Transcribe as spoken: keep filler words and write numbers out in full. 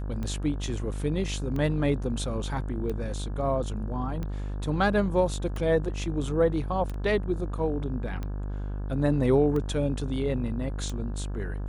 When the speeches were finished, the men made themselves happy with their cigars and wine, till Madame Voss declared that she was already half dead with the cold and damp, and then they all returned to the inn in excellent spirits.